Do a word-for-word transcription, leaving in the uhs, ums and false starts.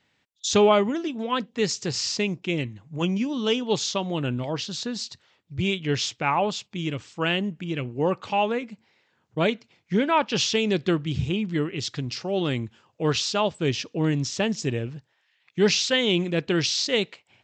So I really want this to sink in. When you label someone a narcissist, be it your spouse, be it a friend, be it a work colleague, right? You're not just saying that their behavior is controlling or selfish or insensitive. You're saying that they're sick